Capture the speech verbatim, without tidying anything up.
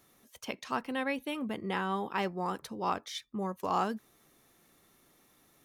TikTok and everything, but now I want to watch more vlogs.